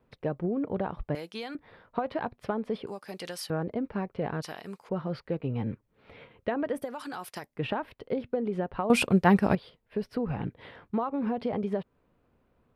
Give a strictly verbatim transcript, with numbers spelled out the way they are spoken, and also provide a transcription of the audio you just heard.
Gabun oder auch Belgien. Heute ab zwanzig Uhr könnt ihr das hören im Parktheater im Kurhaus Göggingen. Damit ist der Wochenauftakt geschafft. Ich bin Lisa Pausch und danke euch fürs Zuhören. Morgen hört ihr an dieser